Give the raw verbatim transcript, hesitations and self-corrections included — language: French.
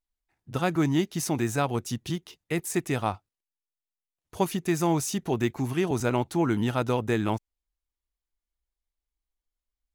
Dragonniers qui sont des arbres typiques, et cetera. Profitez-en aussi pour découvrir aux alentours le Mirador del Lance.